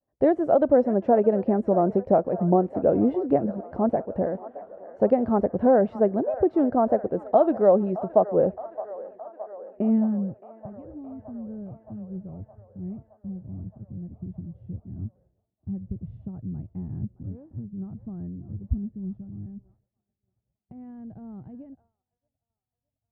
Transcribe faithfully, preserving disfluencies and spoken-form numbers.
There's this other person that tried to get him canceled on TikTok like months ago. You should get in contact with her. So I get in contact with her. She's like, let me put you in contact with this other girl he used to fuck with. And I get home from the uh, results, right? I have all my fucking medication and shit now. I had to take a shot in my ass. Like, it was not fun. Like a penicillin shot in your ass. And uh, I get